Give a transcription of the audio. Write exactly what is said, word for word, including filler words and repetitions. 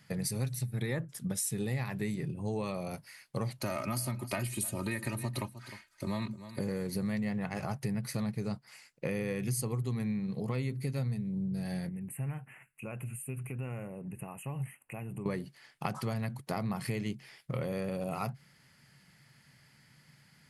يعني سافرت سفريات بس اللي هي عادية، اللي هو رحت أنا أصلا كنت عايش في السعودية كده فترة. تمام، آه زمان يعني قعدت هناك سنة كده. آه لسه برضو من قريب كده، من آه من سنة طلعت في الصيف كده بتاع شهر، طلعت دبي. قعدت بقى هناك، كنت قاعد مع خالي. آه، قعدت